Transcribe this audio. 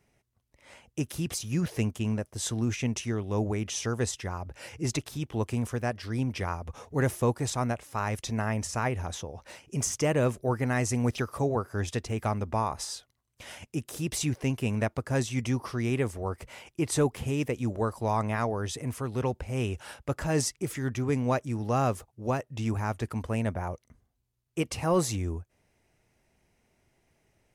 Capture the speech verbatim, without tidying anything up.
It keeps you thinking that the solution to your low-wage service job is to keep looking for that dream job or to focus on that five to nine side hustle instead of organizing with your coworkers to take on the boss. It keeps you thinking that because you do creative work, it's okay that you work long hours and for little pay, because if you're doing what you love, what do you have to complain about? It tells you